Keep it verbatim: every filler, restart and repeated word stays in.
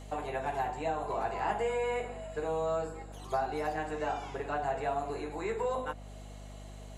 menyediakan hadiah untuk adik-adik. Terus Mbak Liana sudah memberikan hadiah untuk ibu-ibu.